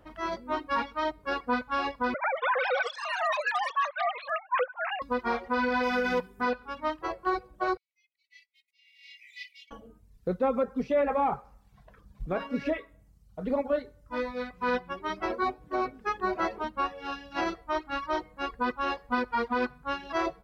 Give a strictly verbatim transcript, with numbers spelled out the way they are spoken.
Le top va te coucher là-bas. Va te coucher. As-tu compris?